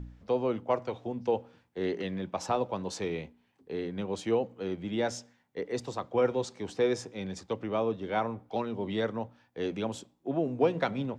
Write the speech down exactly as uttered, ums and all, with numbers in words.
Todo el cuarto junto eh, en el pasado, cuando se eh, negoció, eh, dirías, eh, estos acuerdos que ustedes en el sector privado llegaron con el gobierno, eh, digamos, hubo un buen camino